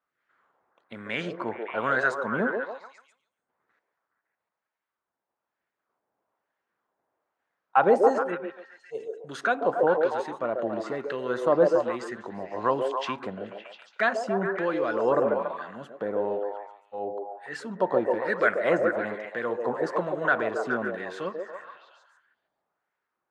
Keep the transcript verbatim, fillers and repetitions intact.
¿En México? ¿Alguna vez has comido? A veces, eh, eh, buscando fotos así para publicidad y todo eso, a veces le dicen como roast chicken, ¿no? Casi un pollo al horno, digamos, pero o es un poco diferente. Bueno, es diferente, pero co- es como una versión de eso.